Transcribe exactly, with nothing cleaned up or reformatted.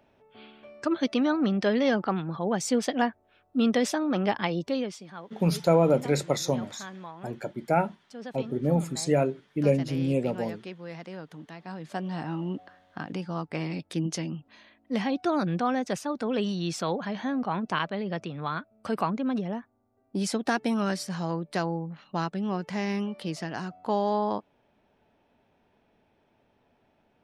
咁佢點樣面對呢個咁唔好嘅消息呢？面對生命嘅危機嘅時候， constaba de tres personas, el capità, el primer oficial y la engineer de bordo。有機會喺呢度同大家去分享啊呢個嘅見證。你喺多倫多咧就收到你二嫂喺香港打俾你嘅電話，佢講啲乜嘢咧？二嫂打俾我嘅時候就話俾我聽，其實阿哥